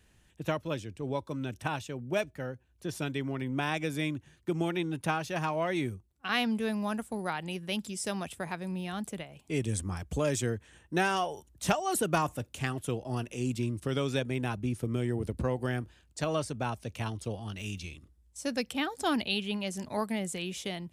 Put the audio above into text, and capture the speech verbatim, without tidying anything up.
It's our pleasure to welcome Natasha Webker to Sunday Morning Magazine. Good morning, Natasha. How are you? I am doing wonderful, Rodney. Thank you so much for having me on today. It is my pleasure. Now, tell us about the Council on Aging. For those that may not be familiar with the program, tell us about the Council on Aging. So the Council on Aging is an organization